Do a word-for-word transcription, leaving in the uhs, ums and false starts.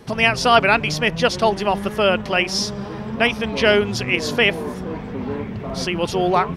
On the outside, but Andy Smith just holds him off for third place. Nathan Jones is fifth. See what's all that